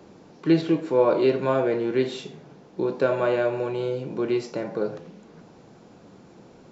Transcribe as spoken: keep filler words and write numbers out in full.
Please Look For Irma when YOU REACH Uttamayanmuni Buddhist Temple